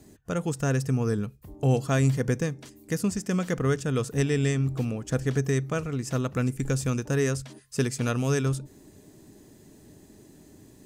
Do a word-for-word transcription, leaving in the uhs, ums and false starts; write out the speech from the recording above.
para ajustar este modelo. O Hugging G P T, que es un sistema que aprovecha los L L M como ChatGPT para realizar la planificación de tareas, seleccionar modelos